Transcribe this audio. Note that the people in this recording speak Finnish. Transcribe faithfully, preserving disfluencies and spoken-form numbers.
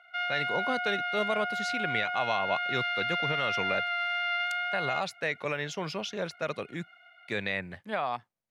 Tai niin kuin, onkohan toi, toi on varmaan tosi silmiä avaava juttu, että joku sanoo sulle, että tällä asteikolla niin sun sosiaaliset taidot on ykkönen. Joo.